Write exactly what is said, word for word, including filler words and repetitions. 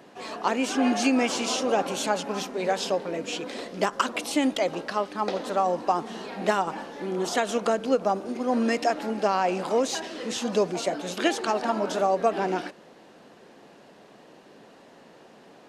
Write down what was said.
არის უმძიმესი სურათი საზღვრისპირა სოფლებში და აქცენტები ქალთა მოძრაობამ და საზოგადოებამ უფრო მეტად უნდა აიღოს მშვიდობისათვის. დღეს ქალთა მოძრაობა განახორციელებს